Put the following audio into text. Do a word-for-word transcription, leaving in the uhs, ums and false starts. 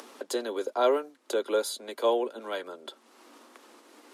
A dinner with Aaron, Douglas, Nicole and Raymond.